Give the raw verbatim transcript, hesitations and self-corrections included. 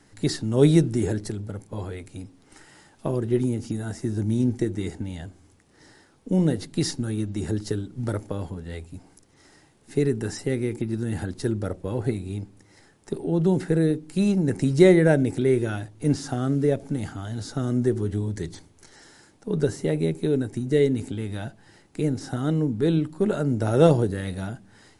किस नौईयत की हलचल बरपा होएगी और जिहड़ियां चीज़ां असीं ज़मीन ते देखने हैं उन्हां च किस नौईयत की हलचल बरपा हो जाएगी। फिर दस्सिया गया कि जदों हलचल बरपा होएगी तो उदों फिर की नतीजा जिहड़ा निकलेगा इंसान दे अपने हाँ इंसान दे वजूद विच, तो दस्सिया गया कि वह नतीजा ये निकलेगा कि इंसान नूं बिल्कुल अंदाज़ा हो जाएगा